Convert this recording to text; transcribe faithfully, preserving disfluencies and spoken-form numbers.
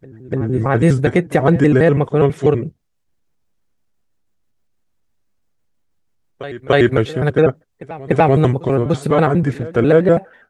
بعدين سباكيتي عندي اللي هي المكرونه الفرن. طيب ماشي، احنا كده كده عملنا المكرونه. بص بقى، انا عندي في الثلاجه